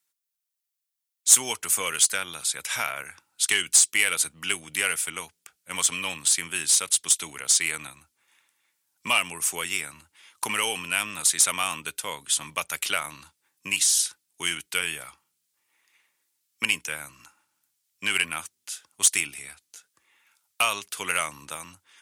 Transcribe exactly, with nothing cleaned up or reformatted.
Svårt att föreställa sig att här ska utspelas ett blodigare förlopp än vad som någonsin visats på stora scenen. Marmorfoajén kommer att omnämnas i samma andetag som Bataclan, Nice och Utöja. Men inte än. Nu är det natt och stillhet. Allt håller andan